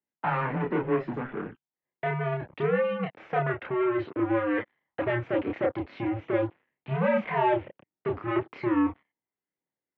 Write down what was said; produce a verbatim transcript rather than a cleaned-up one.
uh, that their voices are heard. And then during summer tours or events like Acceptance Tuesday, do you guys have the group to